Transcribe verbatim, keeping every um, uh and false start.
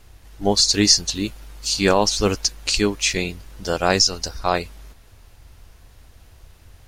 Most recently, he authored Q-Chain: The Rise of the High.